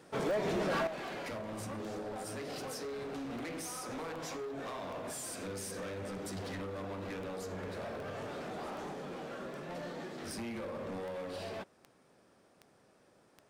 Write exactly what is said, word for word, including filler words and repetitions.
sechzehn Mix Martial Arts ist zweiundsiebzig Kilogramm und viertausend Metall. Sieger durch